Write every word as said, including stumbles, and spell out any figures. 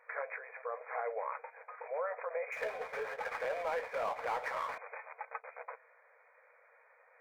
countries from Taiwan. For more information, visit defend myself dot com.